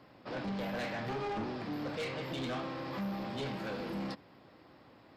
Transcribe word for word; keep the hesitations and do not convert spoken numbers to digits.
เราจะแจกอะไรกันประเทศให้ฟรีเนาะเยี่ยมเลย